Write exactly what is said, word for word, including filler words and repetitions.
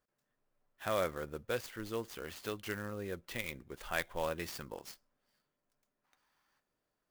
However, the best results are still generally obtained with high-quality symbols.